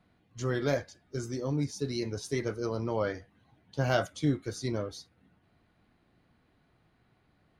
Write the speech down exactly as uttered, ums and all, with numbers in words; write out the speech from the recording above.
Joliet is the only city in the state of Illinois to have two casinos.